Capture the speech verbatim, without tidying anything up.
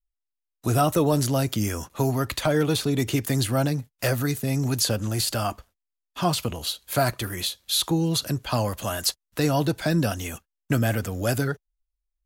Without the ones like you, who work tirelessly to keep things running, everything would suddenly stop. Hospitals, factories, schools, and power plants, they all depend on you. No matter the weather,